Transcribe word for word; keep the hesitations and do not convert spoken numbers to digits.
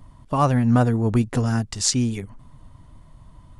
Father and Mother will be glad to see you.